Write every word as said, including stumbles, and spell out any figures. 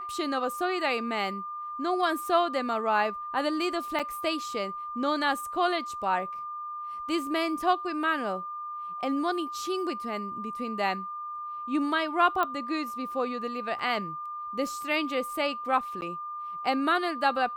reception of a solitary man. No one saw them arrive at the little flag station known as College Park. These men talked with Manuel, and money chinked between, between them. "You might wrap up the goods before you deliver 'em," the stranger said gruffly, and Manuel doubled up